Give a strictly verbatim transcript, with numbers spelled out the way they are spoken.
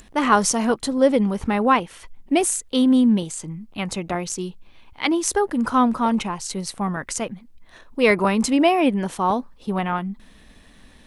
"The house I hope to live in with my wife, Miss Amy Mason," answered Darcy, and he spoke in calm contrast to his former excitement. "We are going to be married in the fall," he went on.